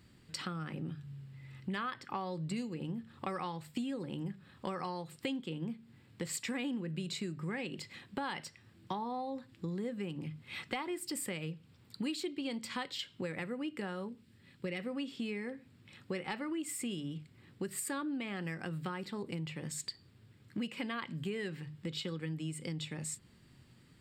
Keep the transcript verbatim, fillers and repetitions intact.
time. Not all doing, or all feeling, or all thinking. The strain would be too great, but all living. That is to say, we should be in touch wherever we go, whatever we hear, whatever we see, with some manner of vital interest. We cannot give the children these interests.